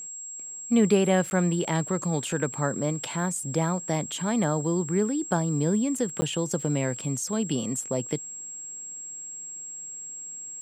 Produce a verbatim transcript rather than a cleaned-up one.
New data from the Agriculture Department casts doubt that China will really buy millions of bushels of American soybeans like the